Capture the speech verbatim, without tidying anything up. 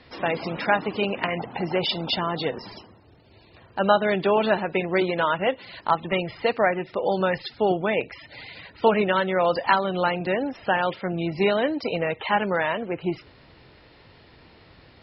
facing trafficking and possession charges. A mother and daughter have been reunited after being separated for almost four weeks. forty-nine-year-old Alan Langdon sailed from New Zealand in a catamaran with his